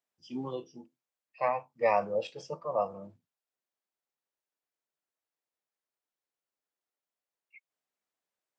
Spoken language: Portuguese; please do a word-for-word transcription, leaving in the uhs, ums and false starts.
Que moleque cagado, acho que essa é a palavra, né?